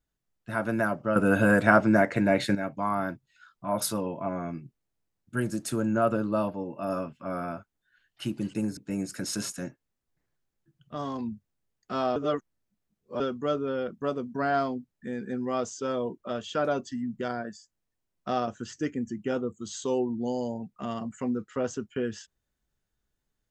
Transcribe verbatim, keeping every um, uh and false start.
having that brotherhood, having that connection, that bond also um, brings it to another level of uh, keeping things things consistent. Um, uh, the, uh, brother brother Brown and, and Rossell, uh, shout out to you guys uh, for sticking together for so long, um, from the precipice